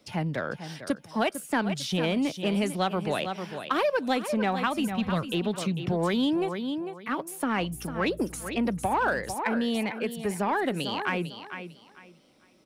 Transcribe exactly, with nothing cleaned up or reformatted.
tender, tender to put to some put gin, some gin in his lover boy. boy. I would like I to know like how to these know people how are these able, people to, able bring to bring outside, outside drinks, drinks into bars. bars. I mean, I mean it's bizarre it's to me. Bizarre I. I